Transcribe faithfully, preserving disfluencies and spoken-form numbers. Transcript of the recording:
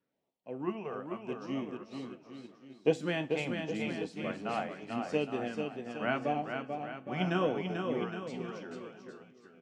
a ruler of the Jews. This man came to Jesus by night. He said to him, Rabbi, we know, we know, you're a teacher